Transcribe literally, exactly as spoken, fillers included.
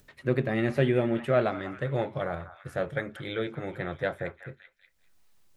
Siento que también eso ayuda mucho a la mente como para estar tranquilo y como que no te afecte.